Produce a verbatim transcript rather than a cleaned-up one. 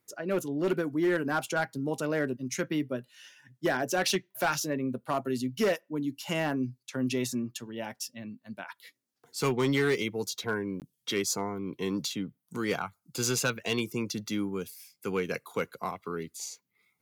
I know it's a little bit weird and abstract and multi-layered and trippy, but yeah, it's actually fascinating the properties you get when you can turn JSON to React and, and back. So when you're able to turn JSON into React, does this have anything to do with the way that Quick operates?